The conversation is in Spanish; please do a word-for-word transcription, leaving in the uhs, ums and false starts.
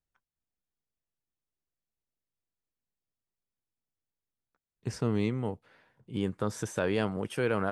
Eso mismo. Y entonces sabía mucho, era un